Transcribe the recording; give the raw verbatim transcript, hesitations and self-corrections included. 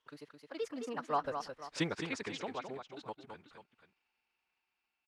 But it is cleaning up rather. Seeing that the case against strong black does not depend.